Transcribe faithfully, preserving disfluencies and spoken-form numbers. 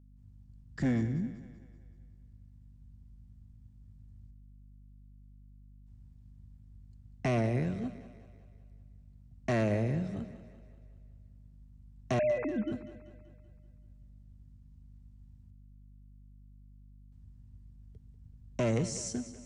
cứ R R R S